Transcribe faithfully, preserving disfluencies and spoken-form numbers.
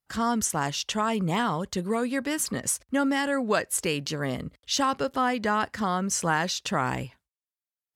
com slash try now to grow your business, no matter what stage you're in. Shopify.com slash try.